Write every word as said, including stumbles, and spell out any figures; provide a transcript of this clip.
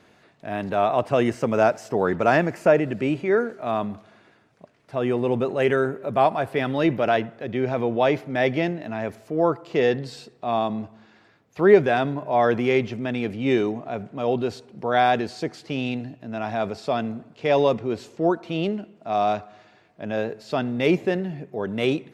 And uh, I'll tell you some of that story. But I am excited to be here. Um, I'll tell you a little bit later about my family, but I, I do have a wife, Megan, and I have four kids. Um, three of them are the age of many of you. I have, my oldest, Brad, is sixteen, and then I have a son, Caleb, who is fourteen, uh, and a son, Nathan, or Nate,